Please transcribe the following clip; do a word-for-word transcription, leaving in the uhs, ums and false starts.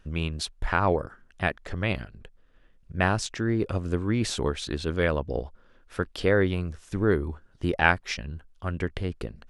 means power at command, mastery of the resources available for carrying through the action undertaken.